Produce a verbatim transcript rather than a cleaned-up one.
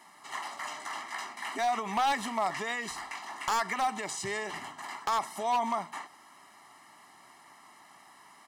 Quero mais uma vez agradecer a forma